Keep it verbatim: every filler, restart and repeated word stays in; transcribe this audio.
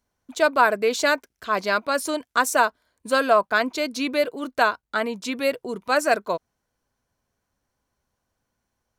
आमच्या बार्देशांत खाज्यां पासून आसा जो लोकांचे जिबेर उरता आनी जिबेर उरपा सारको.